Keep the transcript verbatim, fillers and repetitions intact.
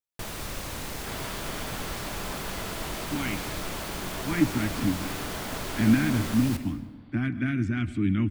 Twice. Twice, actually. And that is no fun. That, that is absolutely no fun.